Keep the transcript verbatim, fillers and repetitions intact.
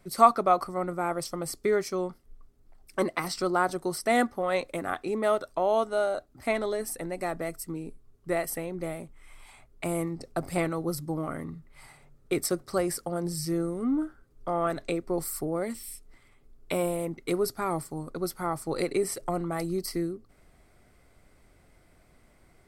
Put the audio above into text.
to talk about coronavirus from a spiritual and astrological standpoint. And I emailed all the panelists and they got back to me that same day. And a panel was born. It took place on Zoom on April fourth. And it was powerful. It was powerful. It is on my YouTube.